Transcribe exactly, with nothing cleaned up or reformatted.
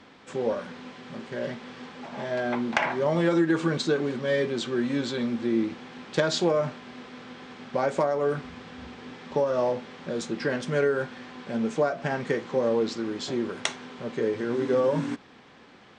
four, okay? And the only other difference that we've made is we're using the Tesla bifilar coil as the transmitter and the flat pancake coil as the receiver. Okay, here we go.